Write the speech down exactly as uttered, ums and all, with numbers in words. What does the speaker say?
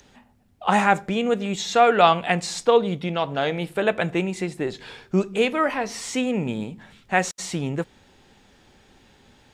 I have been with you so long and still you do not know me, Philip. And then he says this, whoever has seen me has seen the